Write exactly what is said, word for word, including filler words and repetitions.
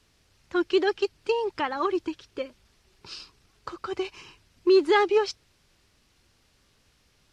時々ティーンから降りてきて、ここで水浴びをして